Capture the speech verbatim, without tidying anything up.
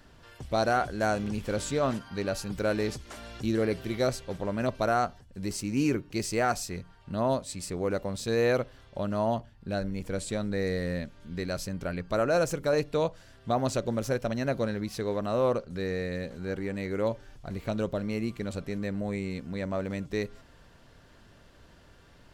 para la administración de las centrales hidroeléctricas, o por lo menos para decidir qué se hace, ¿no? Si se vuelve a conceder o no la administración de, de las centrales. Para hablar acerca de esto, vamos a conversar esta mañana con el vicegobernador de, de Río Negro, Alejandro Palmieri, que nos atiende muy, muy amablemente.